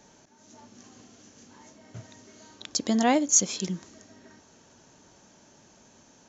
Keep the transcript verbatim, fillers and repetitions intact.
тебе нравится фильм